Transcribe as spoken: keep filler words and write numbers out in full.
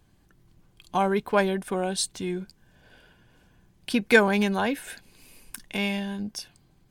are required for us to keep going in life. And